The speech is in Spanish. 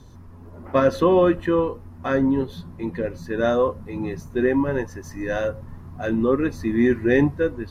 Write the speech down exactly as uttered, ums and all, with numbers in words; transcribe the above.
Pasó ocho años encarcelado en extrema necesidad al no recibir rentas de